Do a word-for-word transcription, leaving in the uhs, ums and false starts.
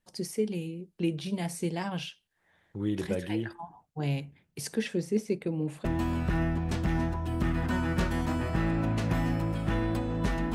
tu sais, les, les jeans assez larges, Oui, les très très baggy. grands. Ouais. Et ce que je faisais, c'est que mon frère